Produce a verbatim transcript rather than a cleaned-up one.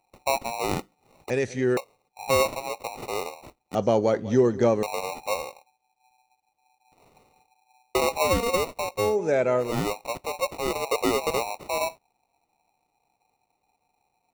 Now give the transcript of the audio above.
And if you're about what your government that are